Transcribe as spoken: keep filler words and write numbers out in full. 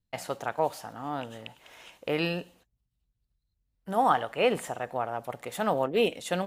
es otra cosa, ¿no? Él, no a lo que él se recuerda, porque yo no volví, yo nunca